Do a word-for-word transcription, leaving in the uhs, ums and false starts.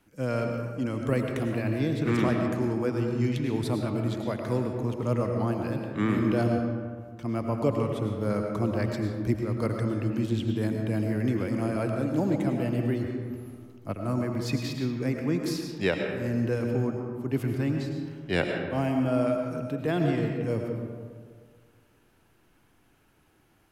uh, you know, break to come down here, sort of mm. slightly cooler weather usually, or sometimes it is quite cold, of course, but I don't mind that. Mm. And um, come up, I've got lots of uh, contacts and people I've got to come and do business with down, down here anyway. You know, I, I normally come down every, I don't know, maybe six to eight weeks. Yeah. And uh, for for different things. Yeah. I'm uh, down here. Uh,